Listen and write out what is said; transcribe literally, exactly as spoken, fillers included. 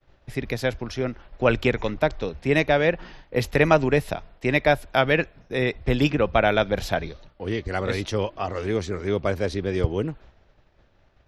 decir que sea expulsión cualquier contacto. Tiene que haber extrema dureza, tiene que haber eh, peligro para el adversario. Oye, ¿qué le habrá es... dicho a Rodrigo? Si Rodrigo parece así medio bueno.